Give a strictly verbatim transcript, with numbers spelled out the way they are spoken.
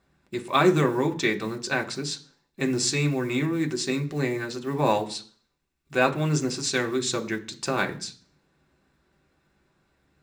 If either rotate on its axis in the same or nearly the same plane as it revolves, that one is necessarily subject to tides.